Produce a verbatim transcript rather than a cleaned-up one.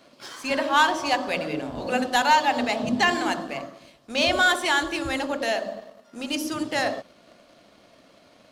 සියයට හාරසියක් වැඩි වෙනවා. ඔයගලන්ට දරා ගන්න බෑ, හිතන්නවත් බෑ. මේ මාසේ අන්තිම වෙනකොට මිනිස්සුන්ට